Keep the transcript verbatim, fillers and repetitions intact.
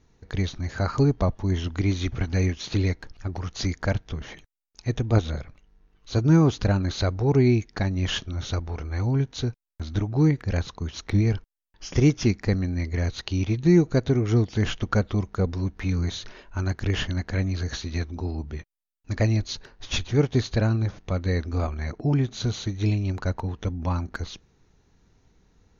Окрестные хохлы по пояс в грязи продают с телег огурцы и картофель. Это базар. С одной его стороны собор и, конечно, Соборная улица, с другой — городской сквер, с третьей — каменные городские ряды, у которых желтая штукатурка облупилась, а на крыше и на карнизах сидят голуби. Наконец, с четвертой стороны впадает главная улица с отделением какого-то банка с